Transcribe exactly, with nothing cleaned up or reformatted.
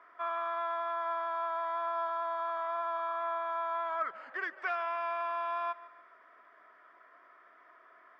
¡Grita!